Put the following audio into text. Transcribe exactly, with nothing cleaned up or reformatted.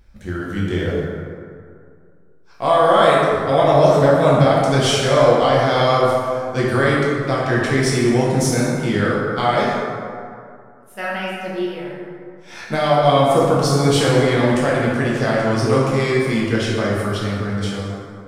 Peer review data. All right, I want to welcome everyone back to the show. I have the great Doctor Tracy Wilkinson here. Hi. So nice to be here. Now, uh, for the purposes of the show, you know, we try to be pretty casual. Is it okay if we address you by your first name during the show?